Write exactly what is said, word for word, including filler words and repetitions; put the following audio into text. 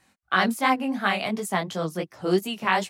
I'm snagging high-end essentials like cozy cashmere